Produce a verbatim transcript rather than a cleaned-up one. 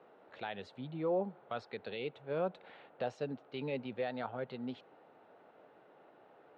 kleines Video, was gedreht wird. Das sind Dinge, die wären ja heute nicht